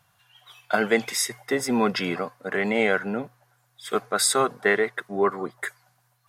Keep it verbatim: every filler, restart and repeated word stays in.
Al ventisettesimo giro René Arnoux sorpassò Derek Warwick.